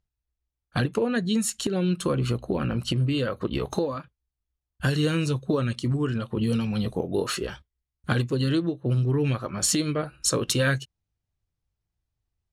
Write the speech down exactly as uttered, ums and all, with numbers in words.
Alipoona jinsi kila mtu alivyokuwa anamkimbia kujiokoa, alianza kuwa na kiburi na kujiona mwenye kuogofya. Alipojaribu kuunguruma kama simba, sauti yake